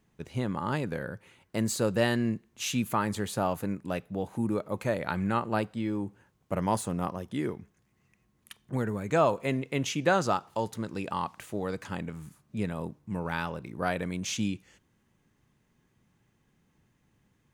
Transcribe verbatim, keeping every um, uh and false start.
with him either. And so then she finds herself in like, well, who do I, okay, I'm not like you, but I'm also not like you. Where do I go? And and she does ultimately opt for the kind of, you know, morality, right? I mean, she